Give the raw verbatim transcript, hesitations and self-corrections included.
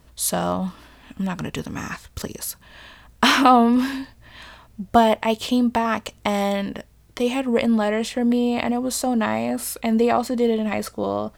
So I'm not going to do the math, please. Um, but I came back and they had written letters for me, and it was so nice. And they also did it in high school.